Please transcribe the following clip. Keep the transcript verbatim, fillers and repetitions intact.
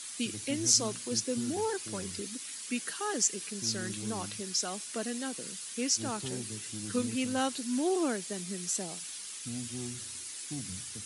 The insult was the more pointed because it concerned not himself but another, his daughter, whom he loved more than himself.